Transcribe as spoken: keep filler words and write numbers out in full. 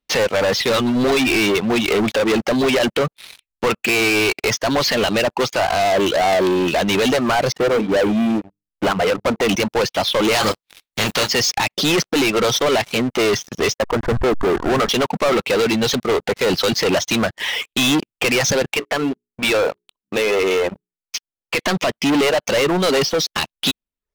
radiación muy, eh, muy eh, ultravioleta muy alto, porque estamos en la mera costa al, al, a nivel de mar cero, y ahí la mayor parte del tiempo está soleado. Entonces aquí es peligroso, la gente es, está consciente de que uno, si no ocupa bloqueador y no se protege del sol, se lastima. Y quería saber qué tan bio, eh, qué tan factible era traer uno de esos aquí